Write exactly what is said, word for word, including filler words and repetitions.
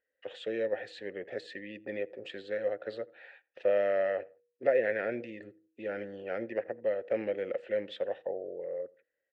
شخصية، باحس باللي بتحس بيه، الدنيا بتمشي إزاي وهكذا. ف لأ يعني عندي ال يعني عندي محبة تامة للأفلام بصراحة و